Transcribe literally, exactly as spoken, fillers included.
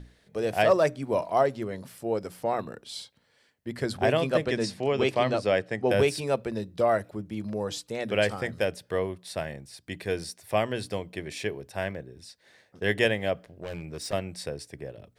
But it felt I, like you were arguing for the farmers. Because waking I don't think up it's in the, for the farmers, up, though. I think well, that's, waking up in the dark would be more standard But I time. think that's bro science, because the farmers don't give a shit what time it is. They're getting up when the sun says to get up.